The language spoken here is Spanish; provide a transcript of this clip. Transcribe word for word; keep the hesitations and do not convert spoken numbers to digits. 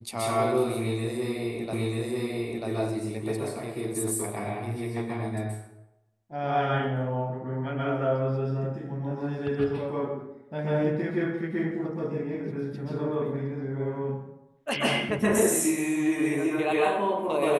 echaba los rieles de, las rieles de, de las bicicletas para que se despejaran y esa caminata. Ay, no, qué mandados esos Santi, ¿cómo así de ellos, papá? La gente que, que, que importa tenía que se echan solo los fines de huevón. Sí, sí, sí, sí, sí, era como poder